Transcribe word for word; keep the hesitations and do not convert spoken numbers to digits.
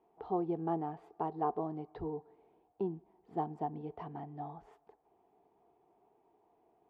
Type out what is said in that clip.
پای من است بر لبان تو این زمزمه تمناست.